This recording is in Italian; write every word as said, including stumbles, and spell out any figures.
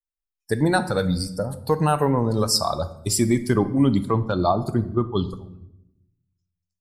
Terminata la visita, tornarono nella sala e sedettero uno di fronte all'altro in due poltrone.